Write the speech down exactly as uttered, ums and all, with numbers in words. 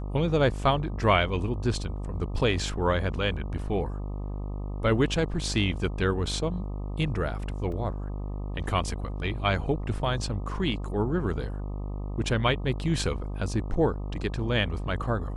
only that I found it drive a little distant from the place where I had landed before, by which I perceived that there was some indraft of the water, and consequently I hoped to find some creek or river there, which I might make use of as a port to get to land with my cargo.